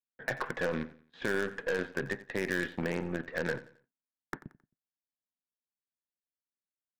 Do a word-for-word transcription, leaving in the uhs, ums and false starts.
Equitum served as the dictator's main lieutenant.